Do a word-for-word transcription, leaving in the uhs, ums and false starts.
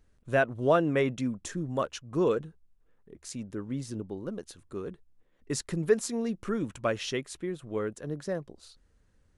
That one may do too much good, exceed the reasonable limits of good, is convincingly proved by Shakespeare's words and examples.